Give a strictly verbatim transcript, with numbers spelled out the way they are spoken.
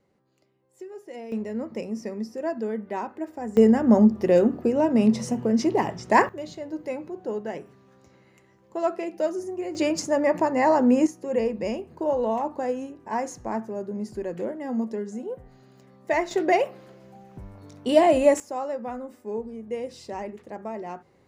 Se você ainda não tem o seu misturador, dá para fazer na mão tranquilamente essa quantidade, tá? Mexendo o tempo todo aí. Coloquei todos os ingredientes na minha panela, misturei bem, coloco aí a espátula do misturador, né, o motorzinho, fecho bem e aí é só levar no fogo e deixar ele trabalhar.